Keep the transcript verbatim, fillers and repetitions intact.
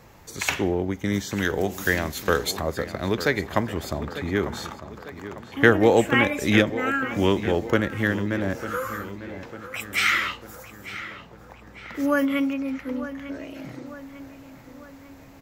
The school, we can use some of your old crayons first. How's that sound? It looks like it comes with some to use. Here, we'll open it. Yep, we'll, we'll open it here in a minute. one hundred twenty crayons.